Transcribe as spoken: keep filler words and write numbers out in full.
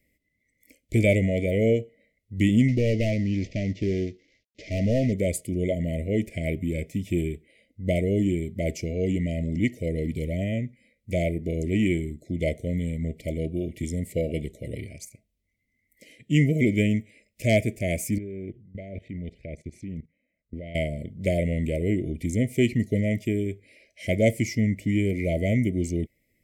پدر و مادرها به این باور می‌ریختن که تمام دستورالعمل‌های تربیتی که برای بچه‌های معمولی کارایی دارن درباره کودکان مبتلا به اوتیسم فاقد کارایی هستن. این والدین تحت تاثیر برخی متخصصین و درمانگرای اوتیسم فکر میکنن که هدفشون توی روند بزرگ